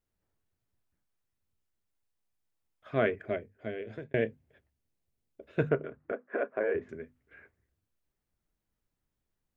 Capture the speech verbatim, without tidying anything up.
はい、はい、はい、はい。早いですね。